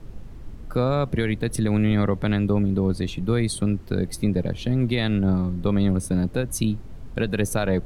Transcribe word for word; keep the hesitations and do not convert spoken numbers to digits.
că prioritățile Uniunii Europene în două mii douăzeci și doi sunt extinderea Schengen, domeniul sănătății, redresarea